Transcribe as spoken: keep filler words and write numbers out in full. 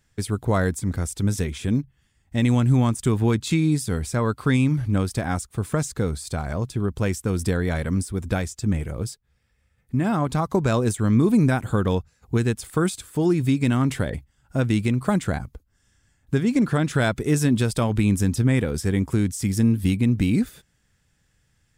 has required some customization. Anyone who wants to avoid cheese or sour cream knows to ask for fresco style to replace those dairy items with diced tomatoes. Now Taco Bell is removing that hurdle with its first fully vegan entree, a vegan Crunchwrap. The vegan Crunchwrap isn't just all beans and tomatoes. It includes seasoned vegan beef,